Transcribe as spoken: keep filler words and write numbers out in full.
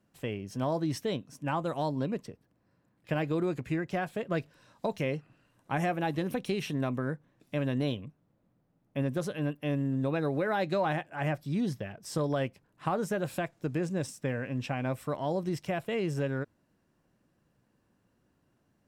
phase and all these things. Now they're all limited. Can I go to a computer cafe? Like, okay, I have an identification number and a name, and it doesn't. And, and no matter where I go, I ha- I have to use that. So, like, how does that affect the business there in China for all of these cafes that are?